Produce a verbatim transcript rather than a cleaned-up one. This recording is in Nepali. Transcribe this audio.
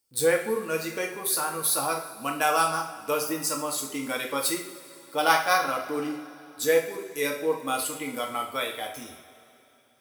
जयपुर नजिकैको सानो सहर मन्डावामा दस दिनसम्म सुटिङ गरेपछि कलाकार र टोली जयपुर एयरपोर्टमा सुटिङ गर्न गएका थिए।